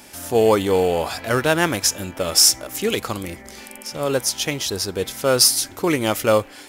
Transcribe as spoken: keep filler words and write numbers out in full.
for your aerodynamics and thus fuel economy. So let's change this a bit. First, cooling airflow.